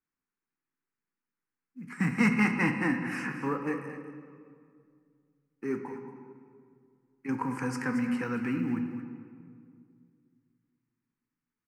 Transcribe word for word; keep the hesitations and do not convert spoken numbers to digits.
Vo- é- Eu, co- eu confesso que a minha aqui ela é bem única.